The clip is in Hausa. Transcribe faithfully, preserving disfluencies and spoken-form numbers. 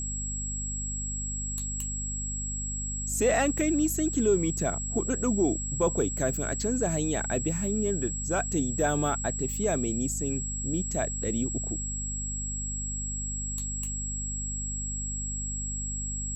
Sai an kai nisan kilomita huɗu ɗigo bakwai kafin a canza hanya a bi hanyar da za ta yi dama a tafiya mai nisan mita ɗari uku.